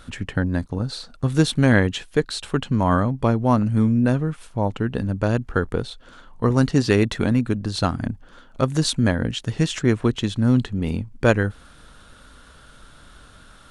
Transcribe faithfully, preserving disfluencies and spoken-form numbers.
returned Nicholas, of this marriage fixed for tomorrow by one who never faltered in a bad purpose, or lent his aid to any good design, of this marriage, the history of which is known to me better